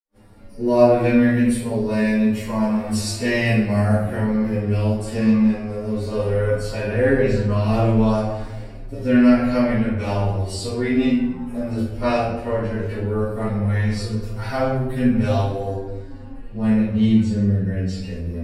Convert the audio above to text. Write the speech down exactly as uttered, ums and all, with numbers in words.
A lot of immigrants will land in Toronto and stay in Markham and Milton and those other outside areas in Ottawa, but they're not coming to Belleville. So we need in this pilot project to work on ways of how can Belleville, when it needs immigrants, get in.